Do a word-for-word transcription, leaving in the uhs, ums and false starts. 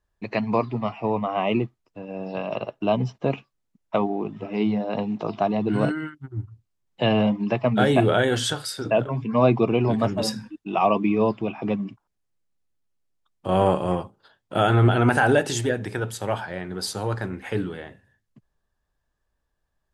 اللي كان برضو مع هو مع عائلة آه لانستر، أو اللي هي أنت قلت عليها دلوقتي. مم. آم، ده كان بيساعد ايوه ايوه الشخص بيساعدهم في إن هو يجر اللي لهم كان مثلا بيسأل. العربيات والحاجات دي. اه اه آه، انا ما- انا ما تعلقتش بيه قد كده بصراحة يعني، بس هو كان حلو يعني.